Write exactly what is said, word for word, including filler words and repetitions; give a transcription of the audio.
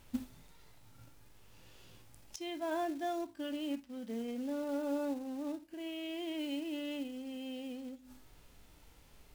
जेव्हा दौकडी पुरे नोकरी